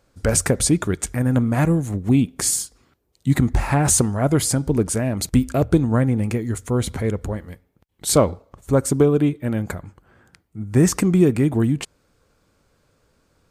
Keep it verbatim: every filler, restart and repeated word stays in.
best kept secrets. And in a matter of weeks, you can pass some rather simple exams, be up and running, and get your first paid appointment. So, flexibility and income. This can be a gig where you